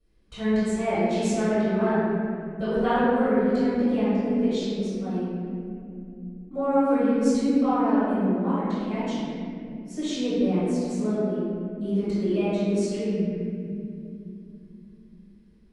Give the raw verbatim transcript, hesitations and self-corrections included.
turned his head, and she started to run, but without a word he turned again to the fish he was playing. Moreover, he was too far out in the water to catch her, so she advanced slowly, even to the edge of the stream.